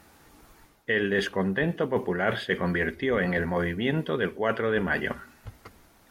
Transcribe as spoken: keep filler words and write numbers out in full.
El descontento popular se convirtió en el Movimiento del Cuatro de Mayo.